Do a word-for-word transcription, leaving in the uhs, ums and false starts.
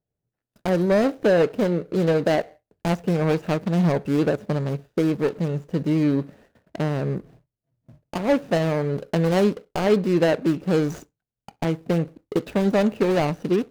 I love the, can, you know, that asking a horse, how can I help you? That's one of my favorite things to do. Um, I found, I mean, I, I do that because I think it turns on curiosity.